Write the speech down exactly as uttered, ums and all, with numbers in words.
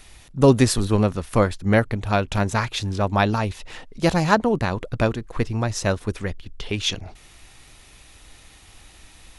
Though this was one of the first mercantile transactions of my life, yet I had no doubt about acquitting myself with reputation.